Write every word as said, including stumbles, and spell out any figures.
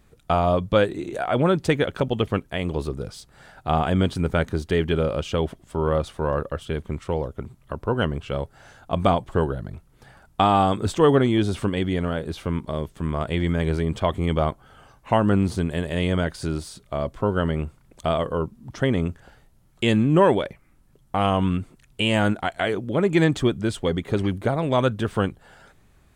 Uh, but I want to take a couple different angles of this. Uh, I mentioned the fact because Dave did a, a show for us for our, our State of Control, our, our programming show, about programming. Um, the story we're going to use is from A V N, right? Is from uh, from uh, A V Magazine, talking about Harman's and, and A M X's uh, programming uh, or training in Norway. Um, and I, I want to get into it this way because we've got a lot of different